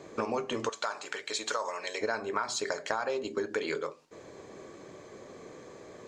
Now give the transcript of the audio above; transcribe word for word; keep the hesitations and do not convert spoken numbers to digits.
Sono molto importanti perché si trovano nelle grandi masse calcaree di quel periodo.